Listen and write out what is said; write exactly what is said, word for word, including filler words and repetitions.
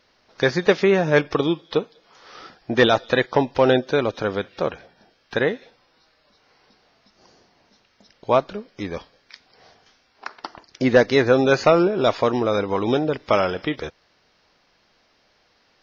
que si te fijas es el producto de las tres componentes de los tres vectores. tres, cuatro y dos. Y de aquí es de donde sale la fórmula del volumen del paralelepípedo.